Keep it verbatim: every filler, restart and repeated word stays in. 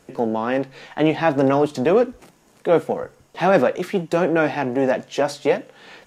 mind and you have the knowledge to do it, go for it. However, if you don't know how to do that just yet,